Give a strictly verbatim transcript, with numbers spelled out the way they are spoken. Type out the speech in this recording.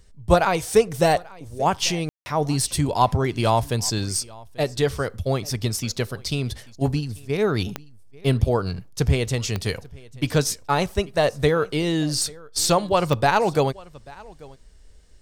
But I think that watching how these two operate the offenses at different points against these different teams will be very important to pay attention to, because I think that there is somewhat of a battle going